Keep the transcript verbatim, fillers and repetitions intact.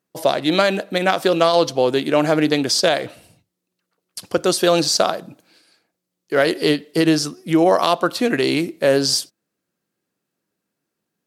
You might, may not feel knowledgeable, that you don't have anything to say. Put those feelings aside, right? It, it is your opportunity as